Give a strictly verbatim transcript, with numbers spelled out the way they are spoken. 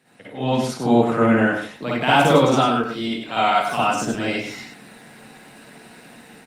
old school crooner. Like that's what was on repeat uh, constantly.